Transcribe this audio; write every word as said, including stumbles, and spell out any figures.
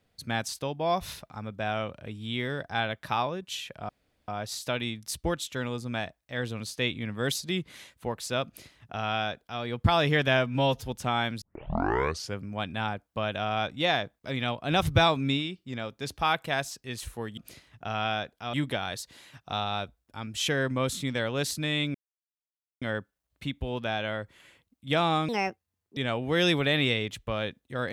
It's Matt Stolboff. I'm about a year out of college. Uh, I studied sports journalism at Arizona State University. Forks up. Uh, oh, you'll probably hear that multiple times and whatnot. But uh, yeah, you know, enough about me. You know, this podcast is for you, uh, you guys. Uh, I'm sure most of you that are listening are people that are young, or, you know, really with any age, but you're